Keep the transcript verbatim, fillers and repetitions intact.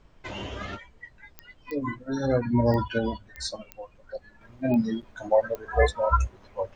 Yeah, I admire dramatic some about the Indian Navy commander. It was not with what.